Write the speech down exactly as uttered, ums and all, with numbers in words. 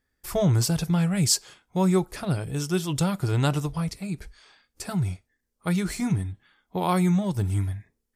form is that of my race, while your colour is a little darker than that of the white ape. Tell me, are you human, or are you more than human?"